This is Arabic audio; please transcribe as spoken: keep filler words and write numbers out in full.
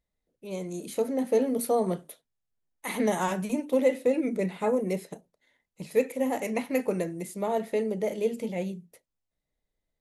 يعني شفنا فيلم صامت، احنا قاعدين طول الفيلم بنحاول نفهم. الفكرة ان احنا كنا بنسمع الفيلم ده ليلة العيد.